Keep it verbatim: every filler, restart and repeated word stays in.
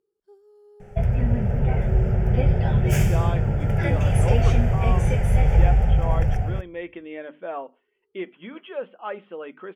This guy who we feel has overcome depth charge, really making the N F L. If you just isolate Chris